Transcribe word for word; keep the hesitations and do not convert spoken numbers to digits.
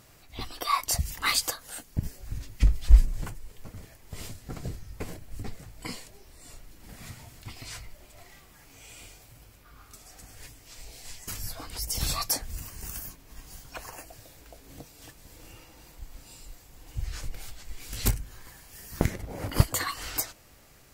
Let me get my stuff. This one's t-shirt.